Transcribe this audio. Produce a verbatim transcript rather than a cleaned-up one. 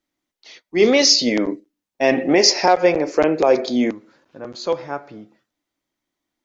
We miss you and miss having a friend like you, and I'm so happy.